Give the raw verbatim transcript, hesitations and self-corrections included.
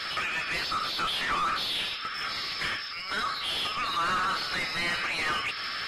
sobrevivência dos seus filhotes. Não submalas nem membrem